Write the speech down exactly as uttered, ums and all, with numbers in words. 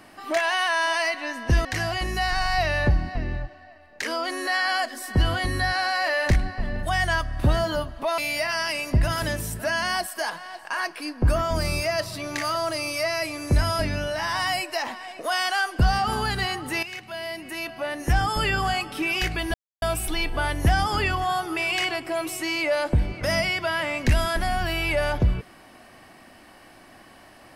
Right, just do, do it now. Do it now, just do it now. When I pull up on you, I ain't gonna stop, stop. I keep going, yeah, she moaning, yeah, you know you like that. When I'm going in deeper and deeper, know you ain't keeping no sleep. I know you want me to come see ya, babe, I ain't gonna leave ya.